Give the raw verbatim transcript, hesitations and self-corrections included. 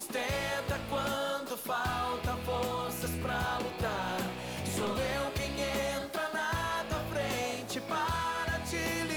Sustenta quando falta forças pra lutar. Sou eu quem entra na tua frente para te